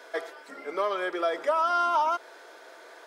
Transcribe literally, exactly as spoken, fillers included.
And normally they'd be like, God.